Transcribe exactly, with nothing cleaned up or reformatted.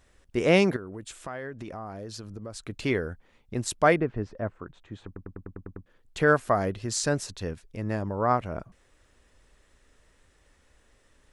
The anger which fired the eyes of the musketeer, in spite of his efforts to suppress, terrified his sensitive inamorata.